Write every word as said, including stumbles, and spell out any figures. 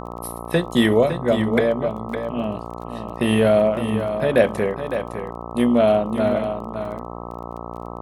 Thấy chiều á, gần đêm á, ừ. thì, uh, thì uh, thấy đẹp thiệt, thấy đẹp thiệt. Nhưng mà, mà